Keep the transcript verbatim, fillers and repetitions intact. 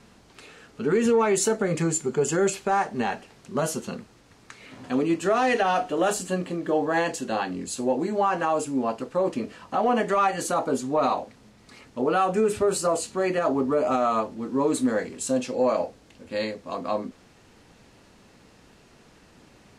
But the reason why you're separating two is because there's fat in that lecithin. And when you dry it out, the lecithin can go rancid on you. So what we want now is we want the protein. I want to dry this up as well. But what I'll do is first is I'll spray that with, uh, with rosemary, essential oil. Okay, I'm, I'm